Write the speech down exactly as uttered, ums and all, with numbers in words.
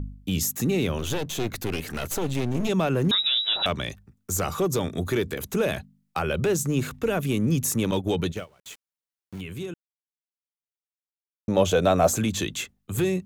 Istnieją rzeczy, których na co dzień niemal nie mamy. Zachodzą ukryte w tle, ale bez nich prawie nic nie mogłoby działać. Niewiele może na nas liczyć. Wy